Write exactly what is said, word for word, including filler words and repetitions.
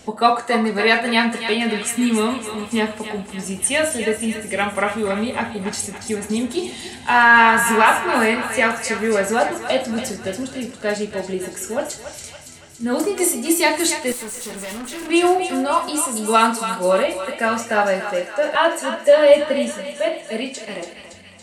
Поколката е невероятна, нямам търпение да го снимам в някаква композиция. Следете инстаграм профила ми, ако обичате такива снимки. А, златно е, цялото червило е златно. Ето го цветът му, ще ви покажа и по-близък случай. На устните седи сякаш ще с червено червило, но и с гланц отгоре, така остава ефекта, а цвета е трийсет и пет Rich Red.